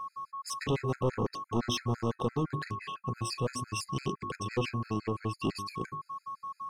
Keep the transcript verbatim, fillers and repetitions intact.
Сфера будущего экономики, она связана с ней и подвержена ее воздействию.